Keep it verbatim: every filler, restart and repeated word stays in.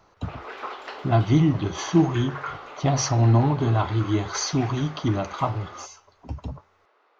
La ville de Souris tient son nom de la rivière Souris qui la traverse.